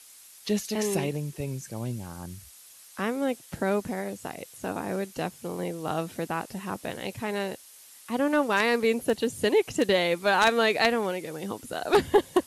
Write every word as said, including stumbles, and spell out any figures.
Just and exciting things going on. I'm like pro Parasite, so I would definitely love for that to happen. I kind of, I don't know why I'm being such a cynic today, but I'm like, I don't want to get my hopes up.